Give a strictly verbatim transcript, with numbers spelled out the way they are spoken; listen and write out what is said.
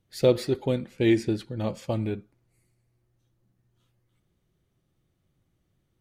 Subsequent phases were not funded.